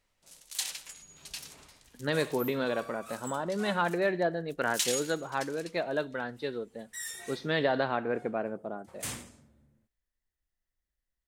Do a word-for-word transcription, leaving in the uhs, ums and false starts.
नहीं, मैं कोडिंग वगैरह पढ़ाते हैं। हमारे में हार्डवेयर ज़्यादा नहीं पढ़ाते, वो सब हार्डवेयर के अलग ब्रांचेज होते हैं, उसमें ज़्यादा हार्डवेयर के बारे में पढ़ाते हैं।